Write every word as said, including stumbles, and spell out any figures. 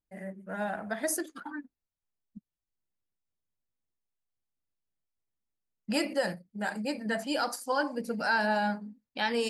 فبحس بصراحة جدا، لا جدا، ده في اطفال بتبقى يعني